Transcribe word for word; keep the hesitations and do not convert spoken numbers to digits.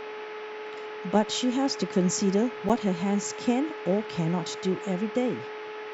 But she has to consider what her hands can or cannot do every day.